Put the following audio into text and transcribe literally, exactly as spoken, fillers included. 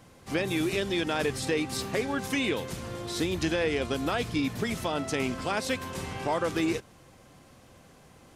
Venue in the United States, Hayward Field. Scene today of the Nike Prefontaine Classic, part of the